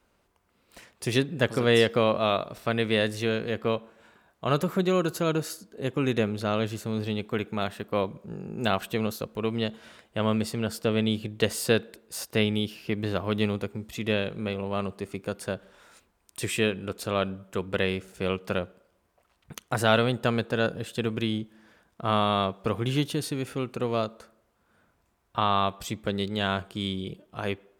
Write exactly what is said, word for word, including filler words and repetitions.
Což je takovej jako uh, funny věc, že jako ono to chodilo docela dost jako lidem, záleží samozřejmě, kolik máš jako návštěvnost a podobně. Já mám, myslím, nastavených deset stejných chyb za hodinu, tak mi přijde mailová notifikace, což je docela dobrý filtr. A zároveň tam je teda ještě dobrý a prohlížeče si vyfiltrovat a případně nějaký I